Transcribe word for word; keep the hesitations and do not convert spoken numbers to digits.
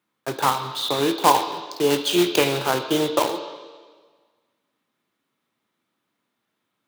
淡水塘野豬徑喺邊度？